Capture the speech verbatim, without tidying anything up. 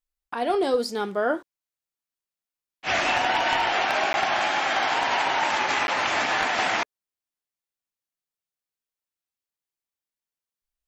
I don't know his number.